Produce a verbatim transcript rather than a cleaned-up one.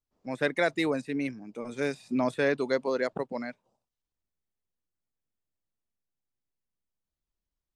como ser creativo en sí mismo. Entonces, no sé, ¿tú qué podrías proponer?